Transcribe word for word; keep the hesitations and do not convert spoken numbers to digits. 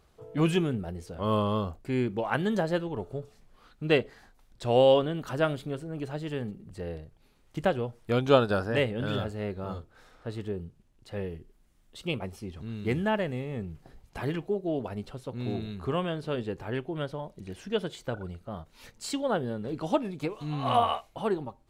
요즘은 많이 써요. 어. 그 뭐 앉는 자세도 그렇고. 근데 저는 가장 신경 쓰는 게 사실은 이제 기타죠. 연주하는 자세. 네, 연주 어. 자세가 어. 사실은 제일 신경이 많이 쓰이죠. 음. 옛날에는 다리를 꼬고 많이 쳤었고 음. 그러면서 이제 다리를 꼬면서 이제 숙여서 치다 보니까 치고 나면 이거 허리 이렇게 음. 아, 허리가 막